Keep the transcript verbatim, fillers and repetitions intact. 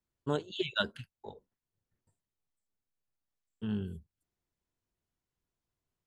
の家が結構、うん。